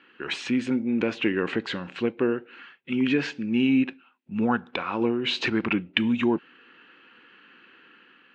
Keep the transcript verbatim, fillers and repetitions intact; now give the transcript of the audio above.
you're a seasoned investor, you're a fixer and flipper, and you just need more dollars to be able to do your